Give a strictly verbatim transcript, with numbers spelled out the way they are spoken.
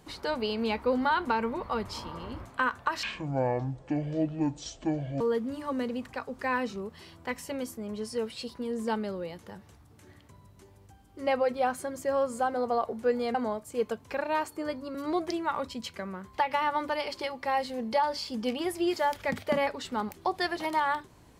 Už to vím, jakou má barvu očí. A až vám tohohle z toho ledního medvídka ukážu, tak si myslím, že si ho všichni zamilujete. Neboť já jsem si ho zamilovala úplně moc. Je to krásný lední modrýma očičkama. Tak a já vám tady ještě ukážu další dvě zvířátka, které už mám otevřená.